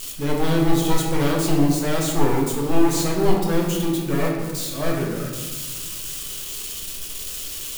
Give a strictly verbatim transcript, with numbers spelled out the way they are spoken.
Now while he was just pronouncing these last words, Ramona suddenly plunged into darkness, utter darkness.